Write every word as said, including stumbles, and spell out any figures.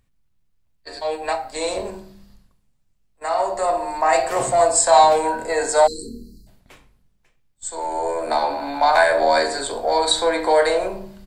is on again. Now the microphone sound is on. So now my voice is also recording.